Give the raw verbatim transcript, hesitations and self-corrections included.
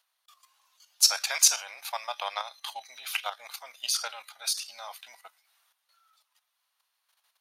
Zwei Tänzerinnen von Madonna trugen die Flaggen von Israel und Palästina auf dem Rücken.